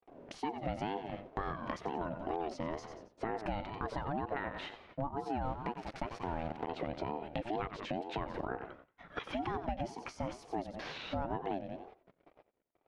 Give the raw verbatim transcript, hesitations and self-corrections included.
C B C, wow, that's pretty good. Analysis. Sounds good. Also, on your patch, what was your biggest success story in twenty twenty, if you had to choose just one? I think our biggest success was probably